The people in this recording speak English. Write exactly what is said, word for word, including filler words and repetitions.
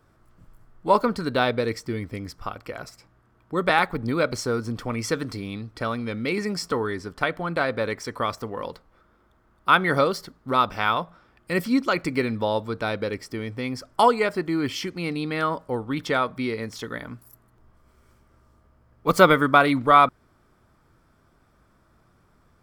Welcome to the Diabetics Doing Things podcast. We're back with new episodes in twenty seventeen, telling the amazing stories of type one diabetics across the world. I'm your host, Rob Howe, and if you'd like to get involved with Diabetics Doing Things, all you have to do is shoot me an email or reach out via Instagram. What's up, everybody? Rob